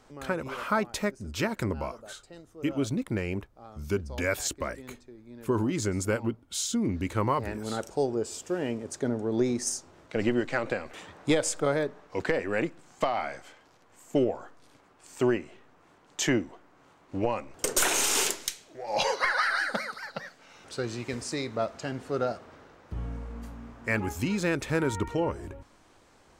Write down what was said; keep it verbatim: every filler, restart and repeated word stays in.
kind of high-tech jack-in-the-box. It was nicknamed the Death Spike for reasons that would soon become obvious. And when I pull this string, it's going to release. Can I give you a countdown? Yes, go ahead. Okay, ready? Five, four, three, two, one. Whoa. So as you can see, about ten foot up. And with these antennas deployed,